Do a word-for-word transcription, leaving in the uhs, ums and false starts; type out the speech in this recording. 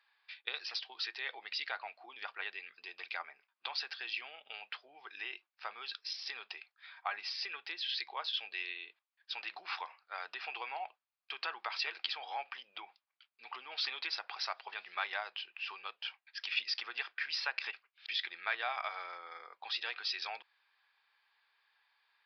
Et ça se trouve, c'était au Mexique, à Cancún, vers Playa del Carmen. Dans cette région, on trouve les fameuses cénotes. Alors les cénotes, c'est quoi? Ce sont des, ce sont des gouffres euh, d'effondrement total ou partiel qui sont remplis d'eau. Donc le nom cénote, ça, ça provient du maya tsonot, ce qui, ce qui veut dire puits sacré, puisque les mayas euh, considéraient que ces endroits